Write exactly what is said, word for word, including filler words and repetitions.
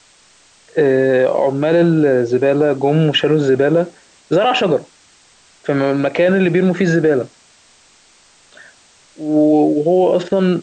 آه، عمال الزبالة جم وشالوا الزبالة، زرع شجرة في المكان اللي بيرموا فيه الزبالة. وهو أصلا